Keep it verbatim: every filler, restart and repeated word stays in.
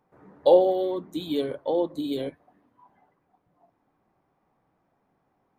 Oh dear, oh dear.